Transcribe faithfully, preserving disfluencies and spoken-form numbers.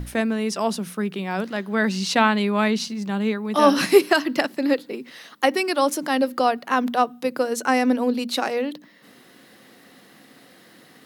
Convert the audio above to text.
family is also freaking out. Like, where's Ishani? Why is she not here with oh, us? Oh, yeah, definitely. I think it also kind of got amped up because I am an only child.